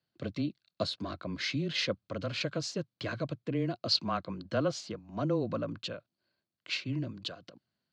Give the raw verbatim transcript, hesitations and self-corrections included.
प्रति अस्माकं शीर्षप्रदर्शकस्य त्यागपत्रेण अस्माकं दलस्य मनोबलं च क्षीणं जातम्।